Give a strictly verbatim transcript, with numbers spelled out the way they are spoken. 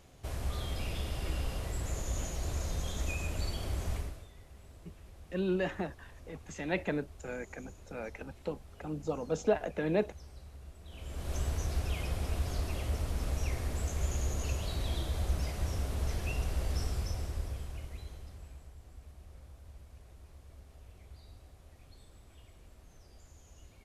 ال- التسعينات كانت كانت كانت توب، كانت ذروه. بس لا، الثمانينات